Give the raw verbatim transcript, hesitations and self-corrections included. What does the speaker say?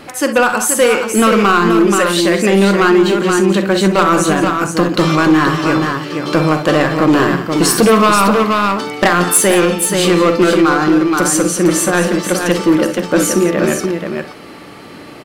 Byla asi normální, normální ze všech, nejnormálnější, protože jsem mu řekla, že blázen a to tohle ne, jo. Tohle tedy jako ne. Vystudoval práci, život normální, to jsem si myslela, že prostě půjde takhle směrem.